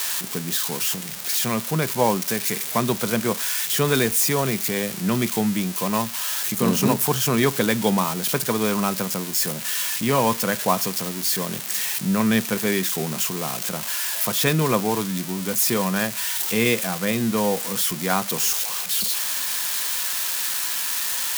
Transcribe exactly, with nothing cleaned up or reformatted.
di quel discorso. Ci sono alcune volte che quando per esempio ci sono delle azioni che non mi convincono, dicono, sono, forse sono io che leggo male, aspetta che vado a vedere un'altra traduzione. Io ho tre quattro traduzioni, non ne preferisco una sull'altra. Facendo un lavoro di divulgazione e avendo studiato su, su